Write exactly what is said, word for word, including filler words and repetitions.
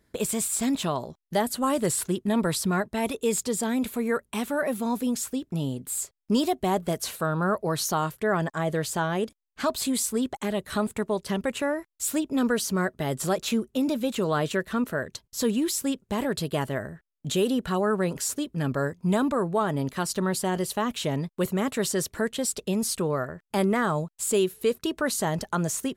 is essential. That's why the Sleep Number Smart Bed is designed for your ever-evolving sleep needs. Need a bed that's firmer or softer on either side? Helps you sleep at a comfortable temperature? Sleep Number Smart Beds let you individualize your comfort, so you sleep better together. J D Power ranks Sleep Number number one in customer satisfaction with mattresses purchased in-store. And now, save fifty percent on the Sleep